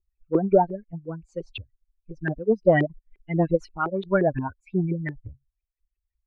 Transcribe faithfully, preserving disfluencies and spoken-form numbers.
one brother and one sister. His mother was dead, and of his father's whereabouts he knew nothing.